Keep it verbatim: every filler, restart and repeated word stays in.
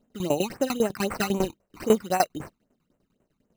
オーストラリア開催に政府が